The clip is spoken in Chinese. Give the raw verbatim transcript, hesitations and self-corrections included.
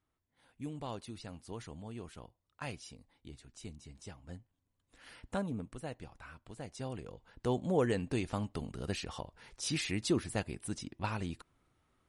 拥抱就像左手摸右手，爱情也就渐渐降温。当你们不再表达，不再交流，都默认对方懂得的时候，其实就是在给自己挖了一个